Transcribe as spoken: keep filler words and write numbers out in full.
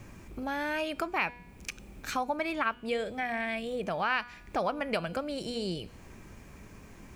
ไม่ก็แบบเขาก็ไม่ได้รับเยอะไงแต่ว่าแต่ว่ามันเดี๋ยวมันก็มีอีก